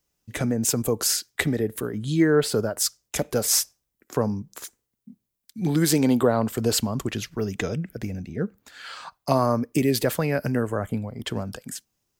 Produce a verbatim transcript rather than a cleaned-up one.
come in. Some folks committed for a year, so that's kept us from f- losing any ground for this month, which is really good at the end of the year. Um, it is definitely a, a nerve-wracking way to run things.